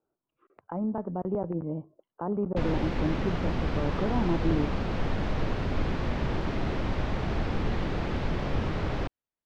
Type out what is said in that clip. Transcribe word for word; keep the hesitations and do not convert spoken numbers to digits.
Hainbat baliabide aldi berean kontsultatzeko aukera ematen du.